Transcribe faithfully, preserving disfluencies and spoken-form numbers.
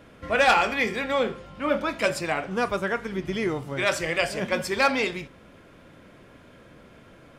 Pará, Andrés, no, no, no me puedes cancelar. No, para sacarte el vitiligo fue. Gracias, gracias. Cancelame el vitiligo.